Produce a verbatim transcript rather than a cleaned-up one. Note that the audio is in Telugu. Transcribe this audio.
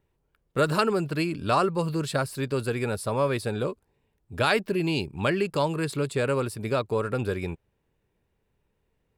ప్రధానమంత్రి లాల్ బహదూర్ శాస్త్రితో జరిగిన సమావేశంలో గాయత్రిని మళ్లీ కాంగ్రెస్ లో చేరవలసిందిగా కోరడం జరిగింది.